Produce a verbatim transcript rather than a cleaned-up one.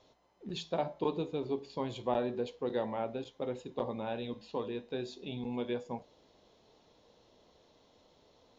Listar todas as opções válidas programadas para se tornarem obsoletas em uma versão futura.